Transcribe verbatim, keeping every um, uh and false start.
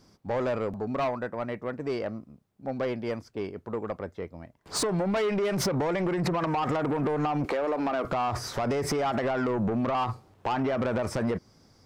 Bowler Bumrah ఉండటం అనేటువంటిది ముంబై ఇండియన్స్కి ఎప్పుడు కూడా ప్రత్యేకమే. సో ముంబై ఇండియన్స్ బౌలింగ్ గురించి మనం మాట్లాడుకుంటూ ఉన్నాం. కేవలం మన యొక్క స్వదేశీ ఆటగాళ్ళు బుమ్రా, పాండ్యా బ్రదర్స్ అని చెప్పి